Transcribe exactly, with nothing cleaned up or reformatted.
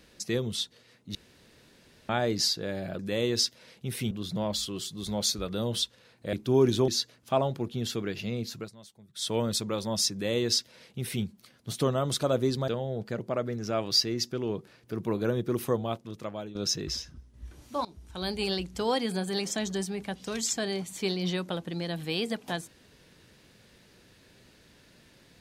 temos mais é, ideias, enfim, dos nossos, dos nossos cidadãos, é, leitores, ou falar um pouquinho sobre a gente, sobre as nossas convicções, sobre as nossas ideias, enfim, nos tornarmos cada vez mais... Então, quero parabenizar vocês pelo, pelo programa e pelo formato do trabalho de vocês. Bom, falando em eleitores, nas eleições de dois mil e quatorze, o senhor se elegeu pela primeira vez, deputado